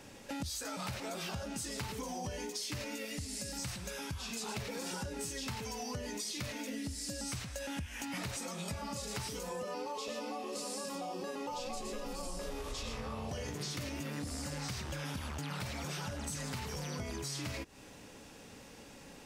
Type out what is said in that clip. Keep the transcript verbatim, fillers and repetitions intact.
So I go hunting for witches. I go hunting for witches. And so hunting for witches. I go hunting for witches.